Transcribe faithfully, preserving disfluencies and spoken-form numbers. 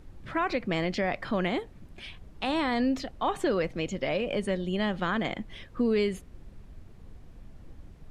project manager at Kone. And also with me today is Alina Vane, who is